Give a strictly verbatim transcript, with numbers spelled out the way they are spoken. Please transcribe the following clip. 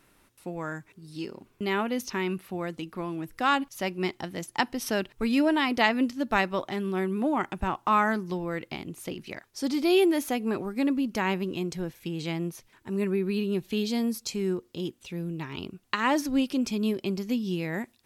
for you. Now it is time for the Growing with God segment of this episode, where you and I dive into the Bible and learn more about our Lord and Savior. So today in this segment, we're going to be diving into Ephesians. I'm going to be reading Ephesians two, eight through nine. As we continue into the year,